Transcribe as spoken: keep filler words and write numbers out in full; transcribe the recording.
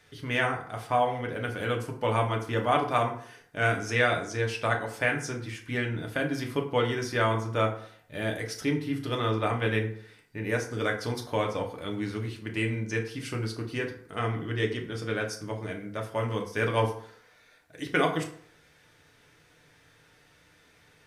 mehr Erfahrung mit N F L und Football haben, als wir erwartet haben. Äh, sehr, sehr stark auf Fans sind. Die spielen Fantasy-Football jedes Jahr und sind da äh, extrem tief drin. Also da haben wir den, in den ersten Redaktionscalls auch irgendwie wirklich mit denen sehr tief schon diskutiert ähm, über die Ergebnisse der letzten Wochenenden. Da freuen wir uns sehr drauf. Ich bin auch gespannt.